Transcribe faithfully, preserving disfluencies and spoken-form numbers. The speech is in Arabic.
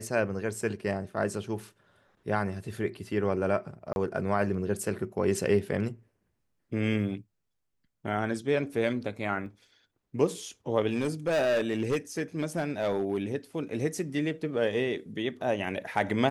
عايزها من غير سلك يعني، فعايز اشوف يعني هتفرق كتير ولا لا، او الانواع اللي من غير سلك كويسة ايه، فاهمني؟ امم آه، نسبيا فهمتك يعني. بص، هو بالنسبة للهيدسيت مثلا او الهيدفون، الهيدسيت دي اللي بتبقى ايه، بيبقى يعني حجمها